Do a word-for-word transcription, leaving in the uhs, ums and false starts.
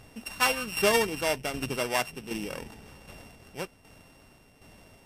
The entire zone is all done because I watched the video. What?